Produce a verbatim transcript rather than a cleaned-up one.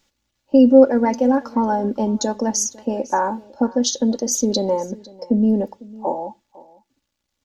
He wrote a regular column in Douglas' paper, published under the pseudonym "Communipaw".